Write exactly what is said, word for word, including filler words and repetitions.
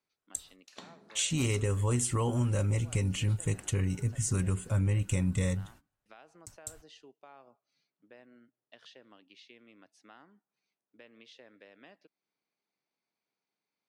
She had a voice role on the American Dream Factory episode of American Dad. ואז נוצר איזשהו פער בין איך שהם מרגישים עם עצמם, בין מי שהם באמת